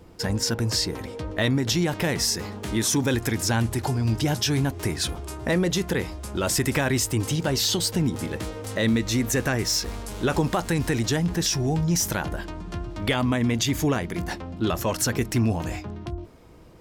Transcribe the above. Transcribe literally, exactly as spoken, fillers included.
senza pensieri. M G H S, il S U V elettrizzante come un viaggio inatteso. M G tre, la city car istintiva e sostenibile. M G Z S, la compatta intelligente su ogni strada. Gamma M G Full Hybrid, la forza che ti muove.